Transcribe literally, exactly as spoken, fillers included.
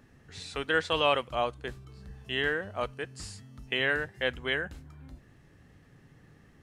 So there's a lot of outfit here, outfits, hair, headwear.